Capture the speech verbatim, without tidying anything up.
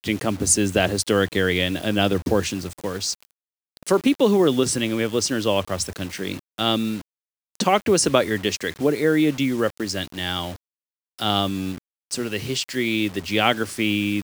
encompasses that historic area and, and other portions, of course. For people who are listening, and we have listeners all across the country, um, talk to us about your district. What area do you represent now? Um, sort of the history, the geography,